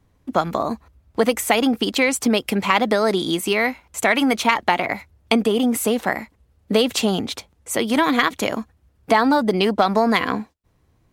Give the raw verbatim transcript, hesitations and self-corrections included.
Bumble, with exciting features to make compatibility easier, starting the chat better, and dating safer. They've changed, so you don't have to. Download the new Bumble now.